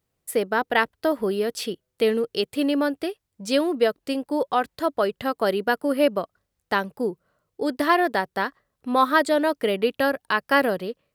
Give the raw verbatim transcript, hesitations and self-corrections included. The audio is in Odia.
ସେବା ପ୍ରାପ୍ତ ହୋଇଅଛି, ତେଣୁ ଏଥିନିମନ୍ତେ ଯେଉଁ ବ୍ୟକ୍ତିଙ୍କୁ ଅର୍ଥ ପୈଠ କରିବାକୁ ହେବ, ତାଙ୍କୁ ଉଧାରଦାତା ମହାଜନ କ୍ରେଡିଟର୍ ଆକାରରେ